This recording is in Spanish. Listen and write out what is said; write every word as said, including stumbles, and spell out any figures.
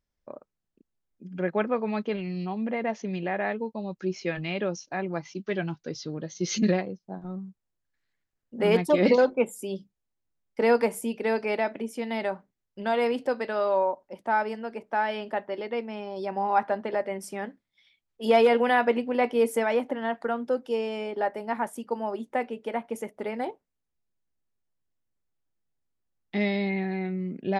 Recuerdo como que el nombre era similar a algo como Prisioneros, algo así, pero no estoy segura si será esa o o De nada hecho, que ver. creo que sí. Creo que sí, creo que era Prisionero. No lo he visto, pero estaba viendo que estaba en cartelera y me llamó bastante la atención. ¿Y hay alguna película que se vaya a estrenar pronto que la tengas así como vista, que quieras que se estrene? Em, la